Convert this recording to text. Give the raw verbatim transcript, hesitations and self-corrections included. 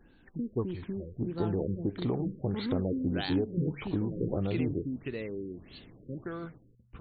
Wirklich gut in der Entwicklung von standardisierten Prüf- und Analyse.